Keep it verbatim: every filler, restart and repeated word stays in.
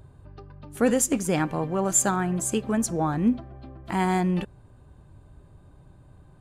For this example, we'll assign sequence one and